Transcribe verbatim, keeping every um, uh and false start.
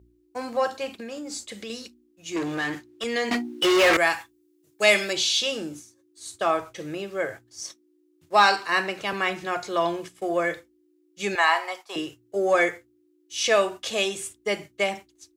on what it means to be human in an era where machines start to mirror us. While Amica might not long for humanity or showcase the depth